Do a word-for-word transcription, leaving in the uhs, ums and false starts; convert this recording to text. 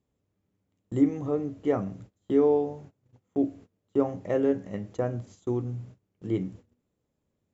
Lim Hng Kiang, Choe Fook Cheong Alan and Chan Sow Lin